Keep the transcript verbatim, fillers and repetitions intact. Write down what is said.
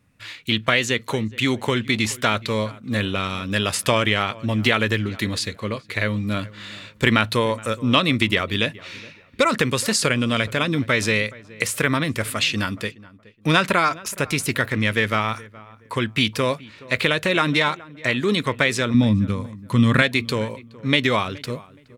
Il paese con più colpi di Stato nella, nella storia mondiale dell'ultimo secolo, che è un primato eh, non invidiabile, però al tempo stesso rendono la Thailandia un paese estremamente affascinante. Un'altra statistica che mi aveva colpito è che la Thailandia è l'unico paese al mondo con un reddito medio-alto